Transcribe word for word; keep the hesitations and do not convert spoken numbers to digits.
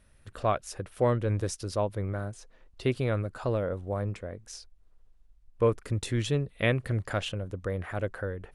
Clots had formed in this dissolving mass, taking on the color of wine dregs. Both contusion and concussion of the brain had occurred.